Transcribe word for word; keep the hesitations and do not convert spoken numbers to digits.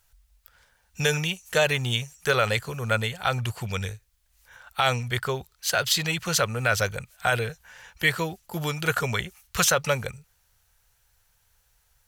नोंनि गारिनि दोलानायखौ नुनानै आं दुखु मोनो। आं बेखौ साबसिनै फोसाबनो नाजागोन आरो बेखौ गुबुन रोखोमै फोसाबनांगोन।